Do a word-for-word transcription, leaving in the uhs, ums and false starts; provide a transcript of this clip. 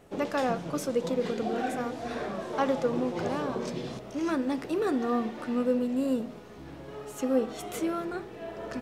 だからこそできることもたくさんあると思うから、今なんか今の雲組にすごい必要な